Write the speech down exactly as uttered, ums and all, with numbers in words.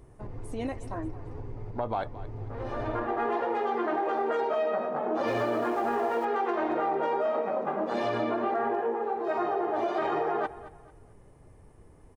See you next time. Bye-bye.